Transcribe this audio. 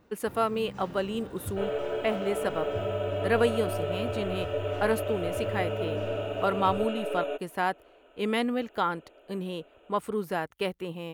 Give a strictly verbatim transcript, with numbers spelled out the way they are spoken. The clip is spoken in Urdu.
فلسفہ میں اولین اصول اہل سبب رویوں سے ہیں جنہیں ارسطو نے سکھائے تھے اور معمولی فرق کے ساتھ امانوئل کانٹ انہیں مفروضات کہتے ہیں۔